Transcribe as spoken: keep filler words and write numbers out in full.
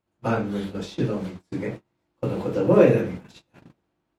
番組の主の見告げ、この言葉を選びました。